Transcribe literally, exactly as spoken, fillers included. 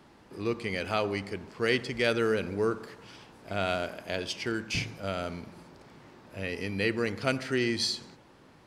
looking at how we could pray together and work uh, as church um, in neighboring countries.